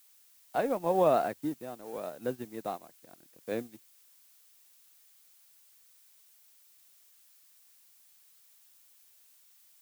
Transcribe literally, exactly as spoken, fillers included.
أيوه، ما هو أكيد يعني هو لازم يدعمك يعني أنت فاهمني؟